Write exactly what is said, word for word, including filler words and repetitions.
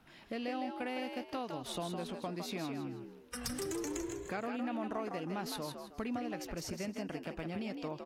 El león cree que todos son de su condición. Carolina Monroy del Mazo, prima del expresidente Enrique Peña Nieto,